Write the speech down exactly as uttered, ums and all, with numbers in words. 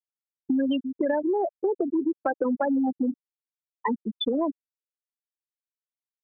Но ведь все равно это будет потом понятно. А сейчас